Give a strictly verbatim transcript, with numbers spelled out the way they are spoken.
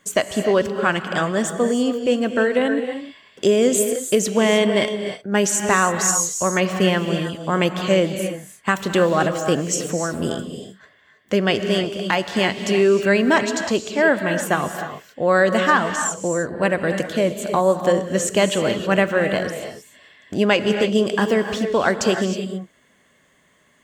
that people with chronic illness believe being a burden is, is when my spouse or my family or my kids have to do a lot of things for me. They might think I can't do very much to take care of myself or the house or whatever, the kids, all of the, the scheduling, whatever it is. You might be thinking other people are taking